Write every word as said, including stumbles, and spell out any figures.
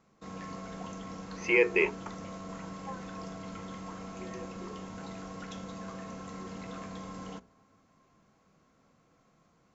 siete,